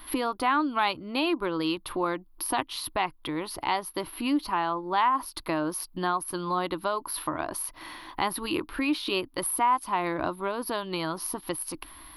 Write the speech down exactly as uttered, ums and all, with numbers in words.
feel downright neighborly toward such specters as the futile last ghost Nelson Lloyd evokes for us, as we appreciate the satire of Rose O'Neill's sophistication.